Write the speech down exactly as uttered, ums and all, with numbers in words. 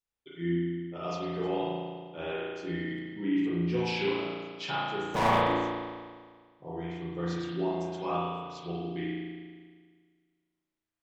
as we go on uh, to read from Joshua chapter five. I'll read from verses one to twelve, that's what will be